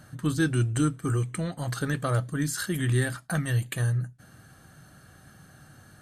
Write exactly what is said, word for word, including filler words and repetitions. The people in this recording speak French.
Composé de deux pelotons entraînés par la police régulière américaine.